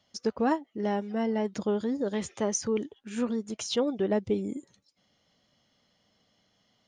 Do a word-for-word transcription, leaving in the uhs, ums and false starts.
De quoi la maladrerie resta sous juridiction de l'abbaye.